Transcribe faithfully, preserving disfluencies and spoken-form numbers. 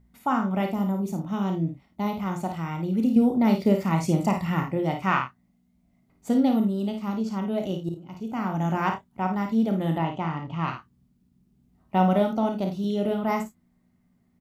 ฟังรายการนาวีสัมพันธ์ได้ทางสถานีวิทยุในเครือข่ายเสียงจากทหารเรือค่ะซึ่งในวันนี้นะคะดิฉันเรือเอกหญิงอาทิตาวรรณรัตน์รับหน้าที่ดำเนินรายการค่ะเรามาเริ่มต้นกันที่เรื่องแรก